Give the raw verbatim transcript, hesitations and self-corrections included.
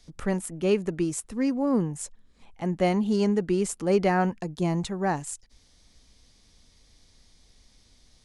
The prince gave the beast three wounds, and then he and the beast lay down again to rest.